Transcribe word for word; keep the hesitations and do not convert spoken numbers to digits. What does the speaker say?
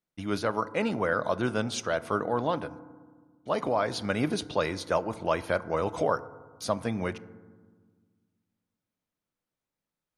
he was ever anywhere other than Stratford or London. Likewise, many of his plays dealt with life at royal court, something which